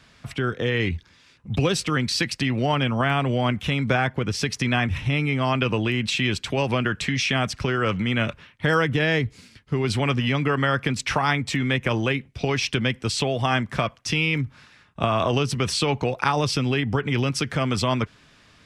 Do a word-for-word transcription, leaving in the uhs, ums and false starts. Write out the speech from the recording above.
After a blistering sixty-one in round one, came back with a sixty-nine, hanging on to the lead. She is twelve under, two shots clear of Mina Haragay, who is one of the younger Americans trying to make a late push to make the Solheim Cup team. Uh, Elizabeth Sokol, Allison Lee, Brittany Lincecum is on the